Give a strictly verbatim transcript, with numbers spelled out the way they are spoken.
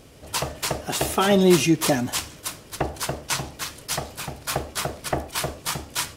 as finely as you can.